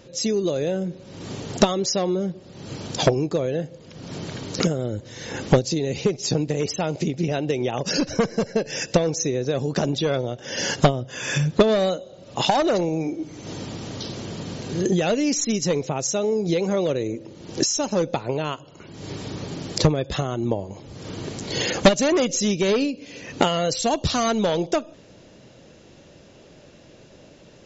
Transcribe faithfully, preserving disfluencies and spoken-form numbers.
焦慮啊、擔心啊、恐懼咧？啊！我知你準備生 B B 肯定有，當時啊真係好緊張啊！啊，咁啊，可能有啲事情發生，影響我哋失去把握同埋盼望，或者你自己啊所盼望得